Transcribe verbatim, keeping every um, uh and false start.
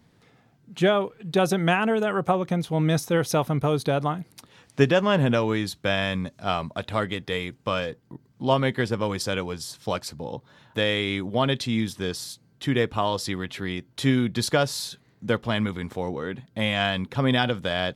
Joe, does it matter that Republicans will miss their self-imposed deadline? The deadline had always been um, a target date, but lawmakers have always said it was flexible. They wanted to use this two-day policy retreat to discuss their plan moving forward. And coming out of that,